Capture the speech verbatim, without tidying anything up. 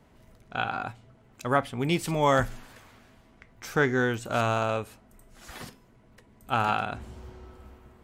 uh, eruption. We need some more triggers of uh,